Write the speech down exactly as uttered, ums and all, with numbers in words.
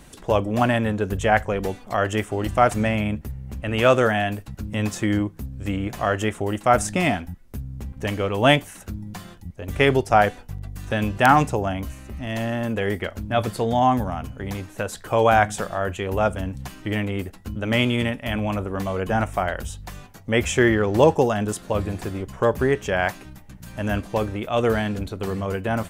plug one end into the jack labeled R J forty-five main and the other end into the R J forty-five scan. Then go to length, then cable type, then down to length, and there you go. Now if it's a long run or you need to test coax or R J eleven, you're going to need the main unit and one of the remote identifiers. Make sure your local end is plugged into the appropriate jack and then plug the other end into the remote identifier.